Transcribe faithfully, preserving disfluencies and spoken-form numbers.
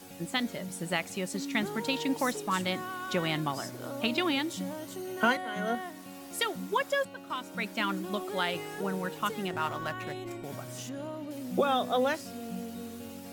incentives, says Axios' transportation correspondent, Joanne Muller. Hey, Joanne. Hi, Nyla. So what does the cost breakdown look like when we're talking about electric school buses? Well, elect-